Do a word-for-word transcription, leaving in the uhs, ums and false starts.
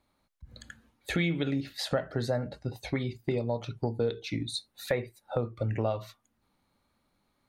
Three reliefs represent the three theological virtues: faith, hope, and love.